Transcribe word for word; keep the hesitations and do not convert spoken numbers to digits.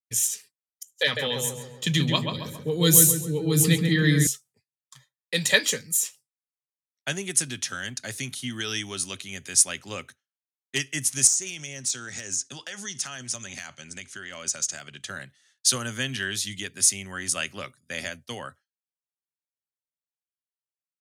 samples to do what with? What was what was Nick Fury's intentions? I think it's a deterrent. I think he really was looking at this like, look, it, it's the same answer as well, every time something happens, Nick Fury always has to have a deterrent. So in Avengers, you get the scene where he's like, look, they had Thor.